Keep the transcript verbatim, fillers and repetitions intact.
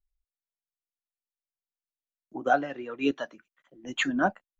Udalerri horietatik jendetsuenak